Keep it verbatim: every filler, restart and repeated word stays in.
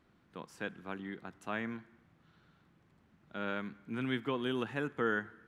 dot set value at time. Um, and then we've got a little helper